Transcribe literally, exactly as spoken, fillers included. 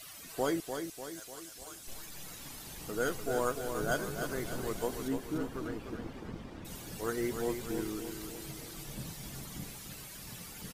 point, point, point, point, point. So therefore, for that information, with both of these two information, we're able to